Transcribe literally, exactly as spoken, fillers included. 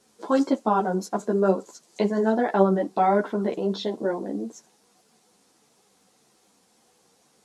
Pointed bottoms of the moats is another element borrowed from the ancient Romans.